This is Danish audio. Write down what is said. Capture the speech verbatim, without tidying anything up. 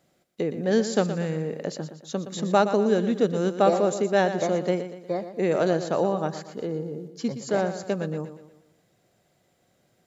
øh, med, som, øh, altså, som, som bare går ud og lytter noget, bare for at se, hvad er det så i dag, øh, og lade sig overraske. Øh, tit så skal man jo